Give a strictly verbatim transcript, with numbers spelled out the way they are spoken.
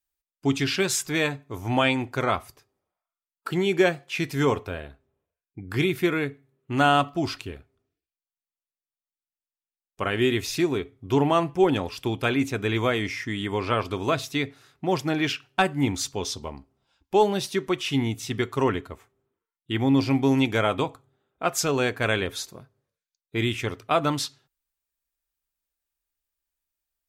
Путешествие в Майнкрафт. Книга четвертая. Гриферы на опушке. Проверив силы, Дурман понял, что утолить одолевающую его жажду власти можно лишь одним способом – полностью подчинить себе кроликов. Ему нужен был не городок, а целое королевство. Ричард Адамс